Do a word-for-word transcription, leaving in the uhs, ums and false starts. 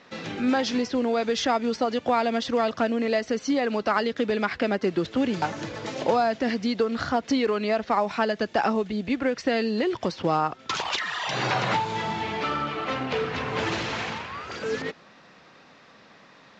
مجلس نواب الشعب يصادق على مشروع القانون الأساسي المتعلق بالمحكمة الدستورية، وتهديد خطير يرفع حالة التأهب ببروكسل للقصوى.